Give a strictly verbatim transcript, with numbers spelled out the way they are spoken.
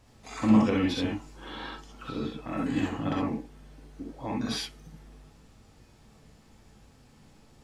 I'm not going to, because I, you know, I don't want this